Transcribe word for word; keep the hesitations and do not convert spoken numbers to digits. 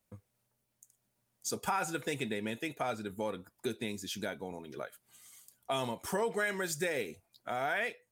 So positive thinking day, man. Think positive of all the good things that you got going on in your life. Um, a Programmer's Day. All right.